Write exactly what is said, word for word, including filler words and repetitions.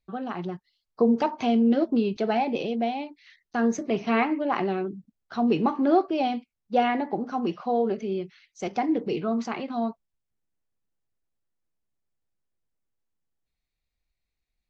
với lại là cung cấp thêm nước nhiều cho bé để bé tăng sức đề kháng, với lại là không bị mất nước với em, da nó cũng không bị khô nữa thì sẽ tránh được bị rôm sảy thôi.